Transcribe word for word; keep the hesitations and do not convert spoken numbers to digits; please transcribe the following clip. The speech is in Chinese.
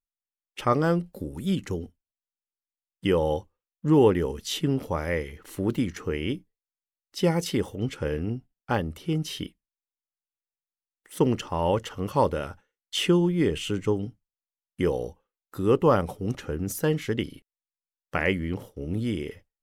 长安古意中有若柳青槐拂地垂，佳气红尘暗天起。宋朝程颢的《秋月》诗中有隔断红尘三十里，白云红叶